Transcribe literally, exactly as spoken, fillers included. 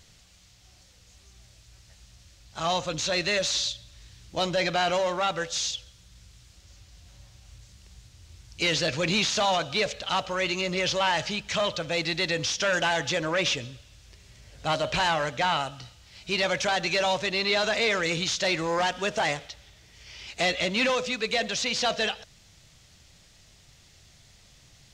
I often say this, one thing about Oral Roberts is that when he saw a gift operating in his life, he cultivated it and stirred our generation by the power of God. He never tried to get off in any other area. He stayed right with that. And, and you know, if you begin to see something